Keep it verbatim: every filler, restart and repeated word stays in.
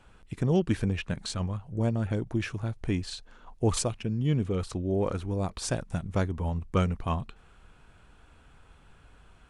It can all be finished next summer, when I hope we shall have peace, or such an universal war as will upset that vagabond Bonaparte.